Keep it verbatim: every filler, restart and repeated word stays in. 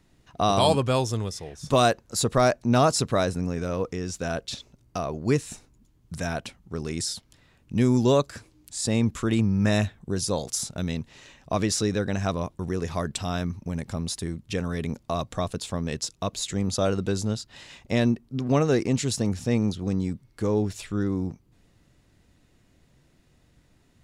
Um, all the bells and whistles. But surpri- not surprisingly, though, is that uh, with that release, new look, same pretty meh results. I mean, obviously they're going to have a, a really hard time when it comes to generating uh, profits from its upstream side of the business. And one of the interesting things when you go through